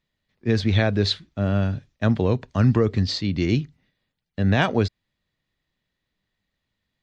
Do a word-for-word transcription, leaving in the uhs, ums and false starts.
is we had this uh, envelope, unbroken C D, and that was